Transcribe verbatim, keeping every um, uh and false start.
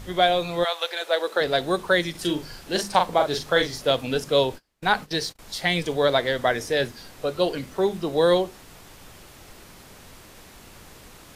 everybody else in the world looking at us like we're crazy. Like, we're crazy too. Let's talk about this crazy stuff, and let's go not just change the world like everybody says, but go improve the world